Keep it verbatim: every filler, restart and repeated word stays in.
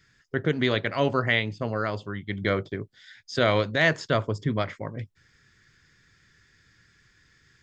There couldn't be like an overhang somewhere else where you could go to. So that stuff was too much for me.